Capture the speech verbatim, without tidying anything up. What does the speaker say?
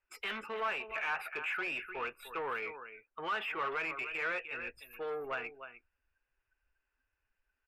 It's impolite to ask a tree for its story, unless you are ready to hear it in its full length.